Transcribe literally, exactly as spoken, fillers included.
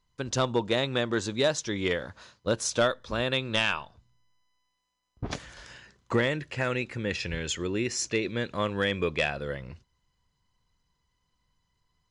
and tumble gang members of yesteryear. Let's start planning now. Grand County Commissioners release statement on rainbow gathering.